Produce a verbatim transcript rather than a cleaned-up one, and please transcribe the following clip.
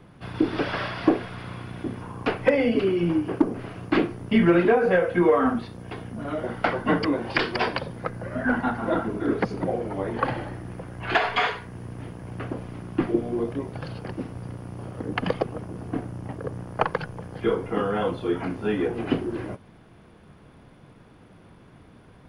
Hey! He really does have two arms. Small white. Cool looking. Joe, turn around so you can see it.